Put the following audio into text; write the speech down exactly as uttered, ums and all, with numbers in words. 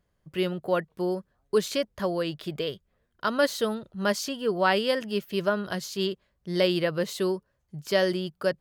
supreme ꯀꯣꯔꯠꯄꯨ ꯎꯁꯤꯠ ꯊꯑꯣꯏꯈꯤꯗꯦ ꯑꯃꯁꯨꯡ ꯃꯁꯤꯒꯤ ꯋꯥꯌꯦꯜꯒꯤ ꯐꯤꯚꯝ ꯑꯁꯤ ꯂꯩꯔꯕꯁꯨ ꯖꯜꯂꯤꯀꯠ